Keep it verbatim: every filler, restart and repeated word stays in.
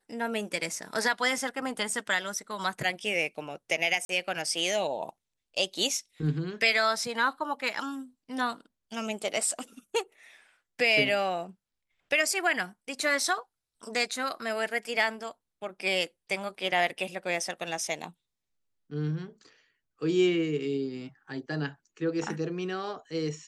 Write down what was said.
No me interesa. O sea, puede ser que me interese por algo así como más tranqui de como tener así de conocido o X, Ujú. pero si no es como que mm, no, no me interesa. Sí. Pero, pero sí, bueno, dicho eso, de hecho me voy retirando porque tengo que ir a ver qué es lo que voy a hacer con la cena. Ujú. Oye, eh, Aitana, creo que ese Ah, término es